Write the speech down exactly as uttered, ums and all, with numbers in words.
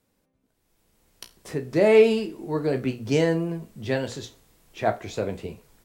Today we're going to begin Genesis chapter seventeen.